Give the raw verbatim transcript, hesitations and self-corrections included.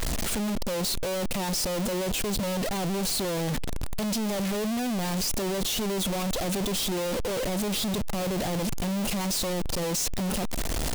From a place or a castle the which was named Abiasur. And he had heard no mass the which he was wont ever to hear, or ever he departed out of any castle or place, and kept